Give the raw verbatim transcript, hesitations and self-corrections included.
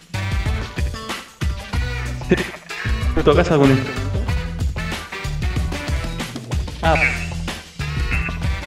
¿Tú tocas algún instrumento? Ah,